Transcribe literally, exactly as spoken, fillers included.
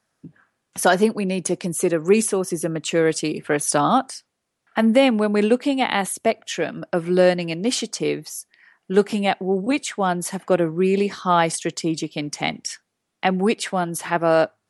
So I think we need to consider resources and maturity for a start. And then when we're looking at our spectrum of learning initiatives, looking at, well, which ones have got a really high strategic intent and which ones have a